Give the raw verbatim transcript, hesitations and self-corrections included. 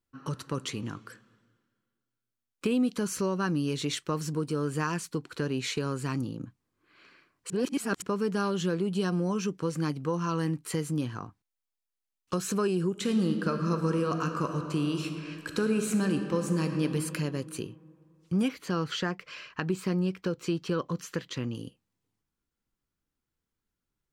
odpočinok. Týmito slovami Ježiš povzbudil zástup, ktorý šiel za ním. Zverne sa povedal, že ľudia môžu poznať Boha len cez Neho. O svojich učeníkoch hovoril ako o tých, ktorí smeli poznať nebeské veci. Nechcel však, aby sa niekto cítil odstrčený.